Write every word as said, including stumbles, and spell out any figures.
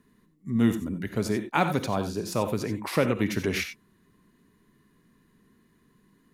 movement because it advertises itself as incredibly traditional.